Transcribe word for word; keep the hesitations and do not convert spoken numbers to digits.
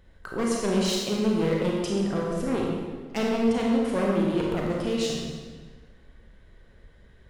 was finished in the year eighteen oh three and intended for immediate publication.